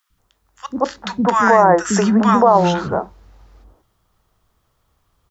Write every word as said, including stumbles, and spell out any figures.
Вот тупая, ты заебал уже.